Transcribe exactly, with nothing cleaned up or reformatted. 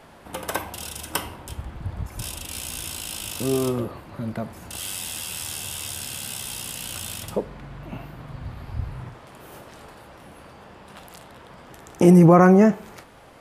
Uh, mantap. Hop. Ini barangnya.